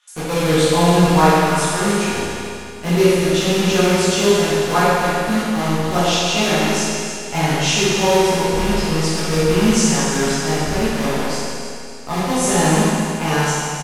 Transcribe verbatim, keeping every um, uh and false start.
The voters only wipe the spiritual, and if the Jim Jones children wipe their feet on plush chairs and shoot holes in paintings for their bean snappers and playfellows, Uncle Sam asked,